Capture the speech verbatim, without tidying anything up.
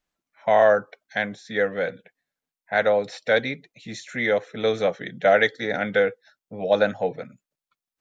Hart, and Seerveld had all studied history of philosophy directly under Vollenhoven.